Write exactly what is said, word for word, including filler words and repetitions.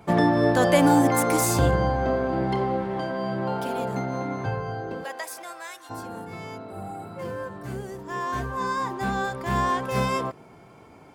とても美しいけれど私の毎日は